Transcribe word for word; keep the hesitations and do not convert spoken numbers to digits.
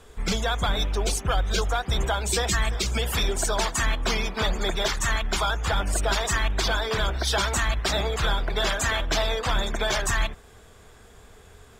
Me a buy two sprat, look at it and say me feel so weed make me get bad top sky, China, Shang, hey black girl, hey white girl.